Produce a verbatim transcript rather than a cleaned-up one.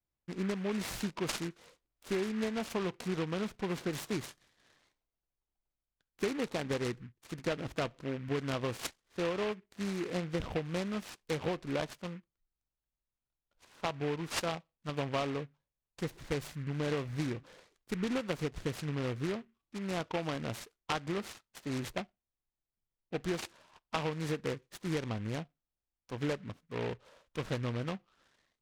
είναι μόλις είκοσι και είναι ένας ολοκληρωμένος ποδοσφαιριστής. Και είναι και underrated σχετικά με αυτά που μπορεί να δώσει. Θεωρώ ότι ενδεχομένως, εγώ τουλάχιστον, θα μπορούσα να τον βάλω και στη θέση νούμερο δύο. Και μιλώντας για τη θέση νούμερο δύο, είναι ακόμα ένας Άγγλος στη λίστα, ο οποίος αγωνίζεται στη Γερμανία, το βλέπουμε αυτό το, το φαινόμενο,